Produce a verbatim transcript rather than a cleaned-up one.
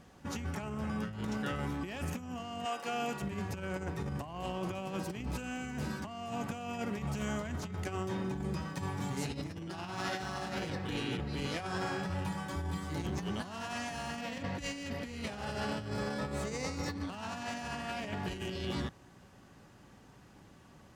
Je kan, jetzt August winter, August winter, August winter, when she comes. Singing aye aye baby aye, singing aye aye baby aye, singing aye aye baby.